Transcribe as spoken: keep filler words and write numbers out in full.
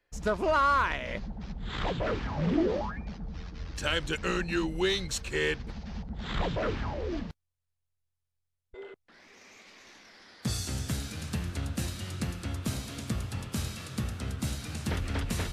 To fly! Time to earn your wings, kid.